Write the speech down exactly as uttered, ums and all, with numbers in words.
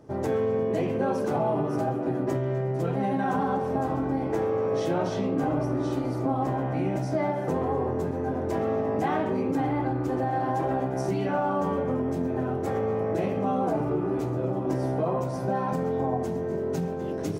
Make those calls I've been putting off on me. Sure she knows that she's more beautiful. Night we met under that Tito room. Make more of it with those folks back home.